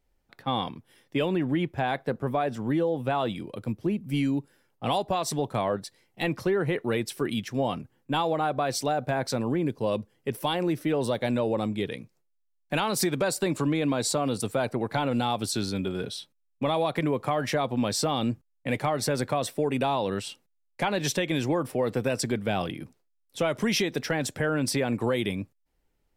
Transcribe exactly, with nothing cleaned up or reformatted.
dot com, the only repack that provides real value, a complete view on all possible cards, and clear hit rates for each one. Now when I buy slab packs on Arena Club, it finally feels like I know what I'm getting. And honestly, the best thing for me and my son is the fact that we're kind of novices into this. When I walk into a card shop with my son, and a card says it costs forty dollars, kind of just taking his word for it that that's a good value. So I appreciate the transparency on grading.